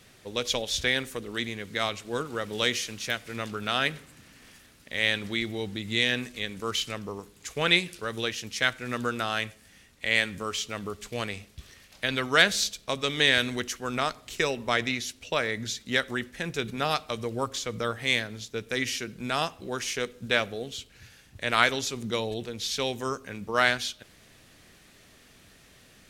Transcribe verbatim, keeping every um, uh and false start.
Well, let's all stand for the reading of God's Word, Revelation chapter number nine. And we will begin in verse number twenty, Revelation chapter number nine and verse number twenty. And the rest of the men which were not killed by these plagues, yet repented not of the works of their hands, that they should not worship devils and idols of gold and silver and brass